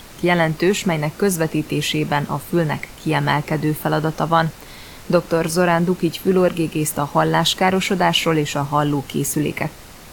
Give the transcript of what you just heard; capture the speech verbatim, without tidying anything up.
jelentős, melynek közvetítésében a fülnek kiemelkedő feladata van. doktor Zorán Dukics fülorgégészt a halláskárosodásról és a hallókészülékek